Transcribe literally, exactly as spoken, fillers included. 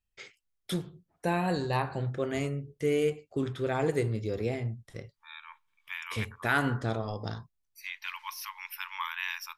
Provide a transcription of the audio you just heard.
tutta la componente culturale del Medio Oriente, Vero, vero, che è vero. tanta roba. Sì, te lo posso confermare